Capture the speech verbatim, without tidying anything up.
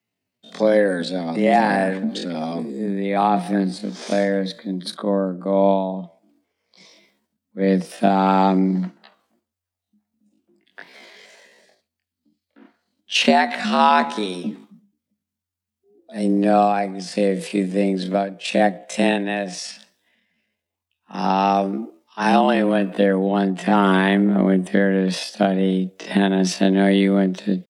players out yeah, there. Yeah, so. The offensive players can score a goal with um, Czech hockey. I know I can say a few things about Czech tennis. Um, I only went there one time. I went there to study tennis. I know you went to